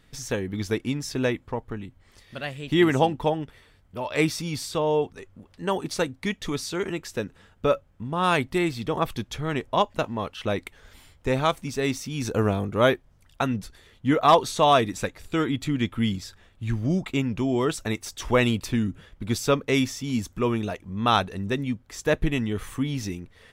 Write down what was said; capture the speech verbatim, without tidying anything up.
necessary because they insulate properly. But I hate here A C. In Hong Kong. No, A C is so... No, it's like good to a certain extent. But my days, you don't have to turn it up that much. Like, they have these A Cs around, right? And you're outside, it's like thirty-two degrees. You walk indoors and it's twenty-two. Because some A C is blowing like mad. And then you step in and you're freezing.